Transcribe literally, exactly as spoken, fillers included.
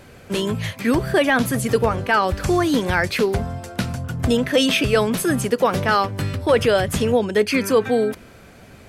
您如何让自己的广告脱颖而出？您可以使用自己的广告，或者请我们的制作部